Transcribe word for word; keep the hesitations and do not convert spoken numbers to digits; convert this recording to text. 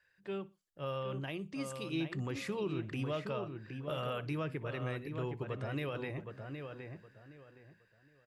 nineties की एक मशहूर डीवा का डीवा के बारे में लोगों को बताने वाले हैं बताने वाले हैं बताने वाले हैं